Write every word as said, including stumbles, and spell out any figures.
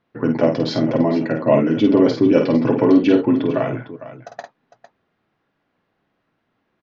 frequentato Santa Monica College, dove ha studiato antropologia culturale.